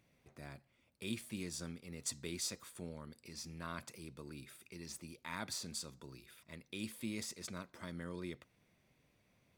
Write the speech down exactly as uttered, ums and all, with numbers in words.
that atheism in its basic form is not a belief. It is the absence of belief. An atheist is not primarily a